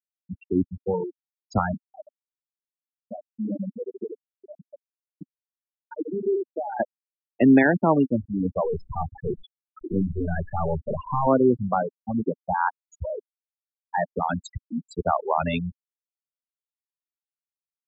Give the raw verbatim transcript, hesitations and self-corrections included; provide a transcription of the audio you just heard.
for time. In Marathon Weekend for me, it's always tough because Lindsay and I travel for the holidays, and by the time we get back, it's like I've gone two weeks without running.